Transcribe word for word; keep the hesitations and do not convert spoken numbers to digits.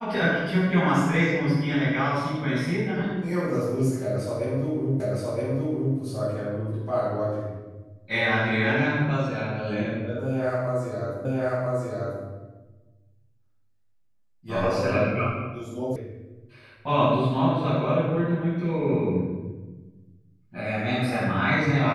Tinha tinha o quê? Umas três musiquinhas legal, assim, conhecida, né? Não lembro das músicas, cara. Só lembro do grupo, cara. Só lembro do grupo, só que era um grupo de pagode. É, Adriana e a rapaziada, lembro. Ana e a rapaziada. Ana e a rapaziada. E aí, Nossa, era legal. dos novos. Ó, dos novos agora eu curto muito é, Menos é Mais, né? Eu